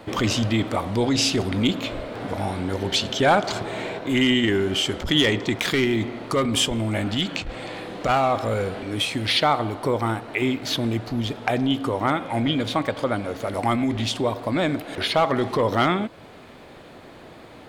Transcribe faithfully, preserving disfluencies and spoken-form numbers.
Présidé par Boris Cyrulnik, grand neuropsychiatre, et euh, ce prix a été créé, comme son nom l'indique, par euh, M. Charles Corrin et son épouse Annie Corrin en mille neuf cent quatre-vingt-neuf. Alors un mot d'histoire quand même. Charles Corrin